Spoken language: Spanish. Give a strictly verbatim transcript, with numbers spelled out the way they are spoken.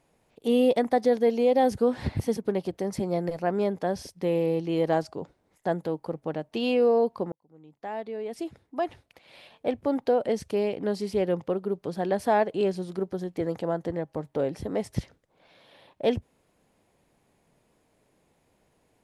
Y en taller de liderazgo se supone que te enseñan herramientas de liderazgo, tanto corporativo como comunitario y así. Bueno, el punto es que nos hicieron por grupos al azar y esos grupos se tienen que mantener por todo el semestre. El